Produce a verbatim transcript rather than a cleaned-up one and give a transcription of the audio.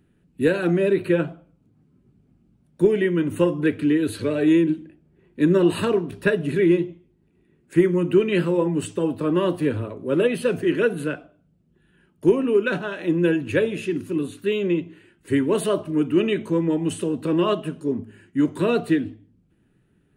يا أمريكا قولي من فضلك لإسرائيل إن الحرب تجري في مدنها ومستوطناتها وليس في غزة. قولوا لها إن الجيش الفلسطيني في وسط مدنكم ومستوطناتكم يقاتل.